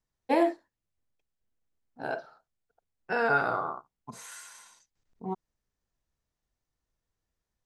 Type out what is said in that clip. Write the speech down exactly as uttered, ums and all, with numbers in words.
Eh? Eh, eh,